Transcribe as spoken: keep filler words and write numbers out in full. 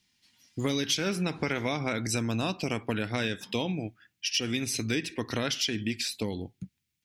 Величезна перевага екзаменатора полягає в тому, що він сидить по кращий бік столу.